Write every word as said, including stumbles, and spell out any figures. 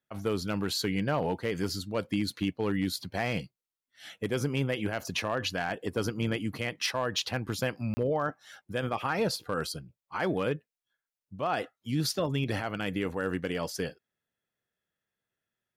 have those numbers so you know, okay, this is what these people are used to paying. It doesn't mean that you have to charge that. It doesn't mean that you can't charge ten percent more than the highest person. I would, but you still need to have an idea of where everybody else is.